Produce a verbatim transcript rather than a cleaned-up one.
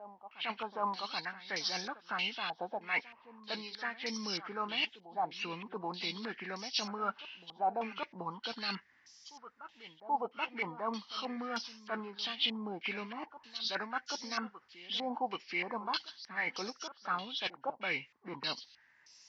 Trong cơn dông có khả năng xảy ra lốc xoáy và gió giật mạnh, tầm nhìn xa trên mười ki lô mét, giảm xuống từ bốn đến mười ki lô mét trong mưa, gió đông cấp bốn, cấp năm. Khu vực Bắc Biển Đông không mưa, tầm nhìn xa trên mười ki lô mét, gió Đông Bắc cấp năm. Riêng khu vực phía Đông Bắc, ngày có lúc cấp sáu, giật cấp bảy, biển động.